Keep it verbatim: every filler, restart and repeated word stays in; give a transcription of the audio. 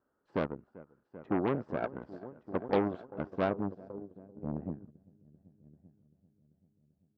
seven. To win sadness, suppose a sadness in him.